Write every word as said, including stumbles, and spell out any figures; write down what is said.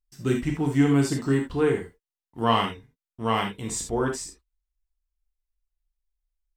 like people view him as a great player. Ron, Ron, in sports,